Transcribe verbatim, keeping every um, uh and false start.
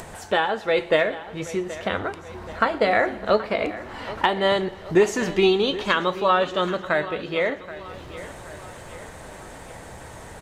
Spaz right there. Do you see this camera? Hi there. Okay. And then this is Beanie camouflaged on the carpet here.